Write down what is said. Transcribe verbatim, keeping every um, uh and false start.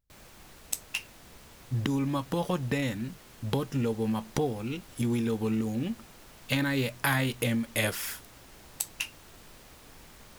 Dul ma poko den bot lobo mapol i wi lobo lung en aye I M F